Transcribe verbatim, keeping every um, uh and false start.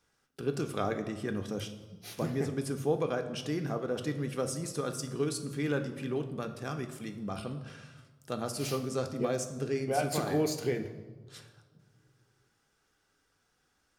Dritte Frage, die ich hier noch da bei mir so ein bisschen vorbereitend stehen habe, da steht nämlich, was siehst du als die größten Fehler, die Piloten beim Thermikfliegen machen? Dann hast du schon gesagt, die ja, meisten drehen zu, zu groß drehen.